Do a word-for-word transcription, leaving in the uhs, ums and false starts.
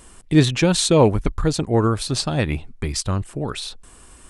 It is just so with the present order of society based on force.